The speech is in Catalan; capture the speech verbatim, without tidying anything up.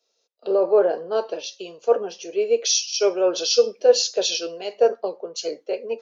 Elabora notes i informes jurídics sobre els assumptes que se sotmeten al Consell Tècnic